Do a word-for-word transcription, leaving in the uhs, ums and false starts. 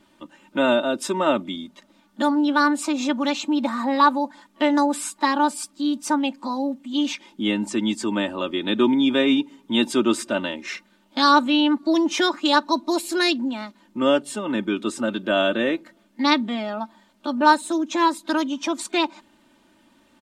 No a co má být? Domnívám se, že budeš mít hlavu plnou starostí, co mi koupíš. Jen se nic o mé hlavě nedomnívej, něco dostaneš. Já vím, punčoch jako posledně. No a co, nebyl to snad dárek? Nebyl, to byla součást rodičovské